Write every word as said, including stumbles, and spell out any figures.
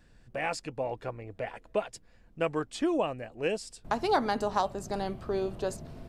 basketball coming back. But number two on that list, I think our mental health is going to improve just